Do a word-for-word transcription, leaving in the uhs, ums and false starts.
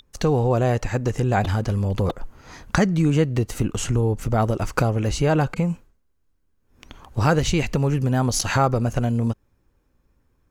وهو لا يتحدث إلا عن هذا الموضوع. قد يجدد في الأسلوب في بعض الأفكار والأشياء، لكن وهذا شيء حتى موجود من أيام الصحابة مثلا، أنه